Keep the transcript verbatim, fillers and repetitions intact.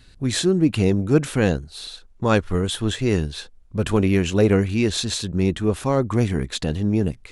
We soon became good friends. My purse was his, but twenty years later he assisted me to a far greater extent in Munich.